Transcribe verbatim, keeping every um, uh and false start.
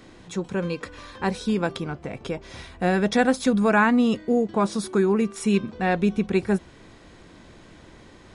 upravnik arhiva Kinoteke. Večeras će u dvorani u Kosovskoj ulici biti prikaz